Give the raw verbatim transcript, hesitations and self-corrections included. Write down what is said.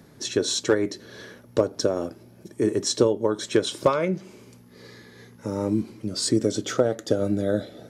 It's just straight, but uh, it, it still works just fine. Um, you'll see there's a track down there.